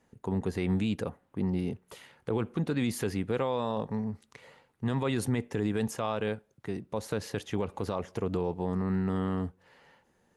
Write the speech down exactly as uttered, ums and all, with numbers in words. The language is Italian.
comunque sei in vita, quindi da quel punto di vista sì, però mh, non voglio smettere di pensare che possa esserci qualcos'altro dopo, non,